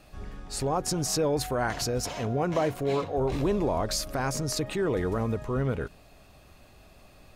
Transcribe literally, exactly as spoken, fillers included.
Slots and sills for access, and one by four or wind locks fastened securely around the perimeter.